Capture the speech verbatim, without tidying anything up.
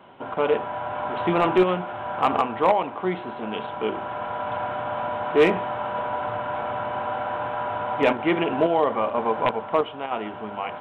I cut it. You see what I'm doing? I'm, I'm drawing creases in this boot. Okay? Yeah, I'm giving it more of a, of a, of a personality, as we might say.